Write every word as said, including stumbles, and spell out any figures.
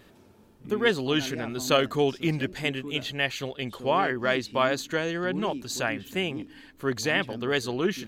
The resolution and the so-called independent international inquiry raised by Australia are not the same thing. For example, the resolution